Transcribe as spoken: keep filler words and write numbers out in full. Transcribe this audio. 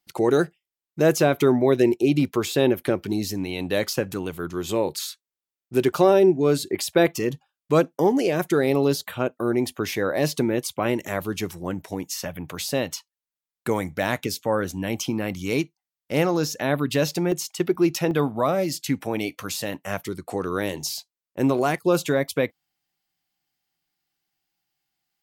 quarter. That's after more than eighty percent of companies in the index have delivered results. The decline was expected, but only after analysts cut earnings per share estimates by an average of one point seven percent. Going back as far as nineteen ninety-eight, analysts' average estimates typically tend to rise two point eight percent after the quarter ends, and the lackluster expectations